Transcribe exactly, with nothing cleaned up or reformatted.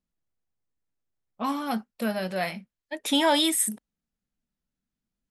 哦，对对对，那挺有意思的。